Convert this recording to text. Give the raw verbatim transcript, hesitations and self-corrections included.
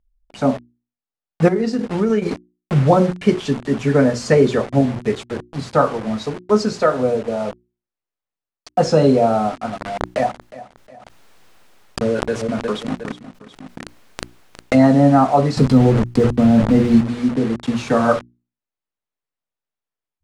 So there isn't really one pitch that, that you're going to say is your home pitch, but you start with one. So let's just start with, uh, let's say, uh, I don't know, F, F, F. So that's my first one, that's my first one. And then I'll, I'll do something a little bit different, maybe E, maybe G sharp.